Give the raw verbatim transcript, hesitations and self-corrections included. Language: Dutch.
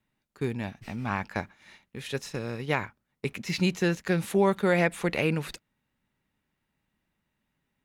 kunnen en maken. Dus dat, uh, ja, ik, het is niet dat ik een voorkeur heb voor het een of het